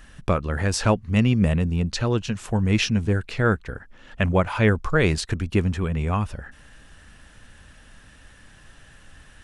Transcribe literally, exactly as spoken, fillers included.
Butler has helped many men in the intelligent formation of their character, and what higher praise could be given to any author?